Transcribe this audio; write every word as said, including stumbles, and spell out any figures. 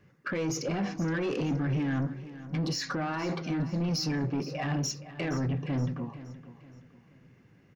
praised F. Murray Abraham, and described Anthony Zerbe as ever dependable.